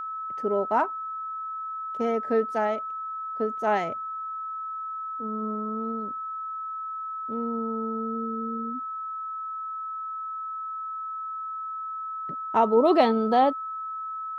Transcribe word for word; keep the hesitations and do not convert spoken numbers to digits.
들어가? 개 글자에, 글자에, 음, 음, 아, 모르겠는데.